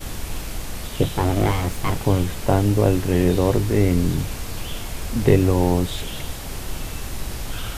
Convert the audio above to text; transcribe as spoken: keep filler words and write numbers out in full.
que podría estar constando alrededor de, de los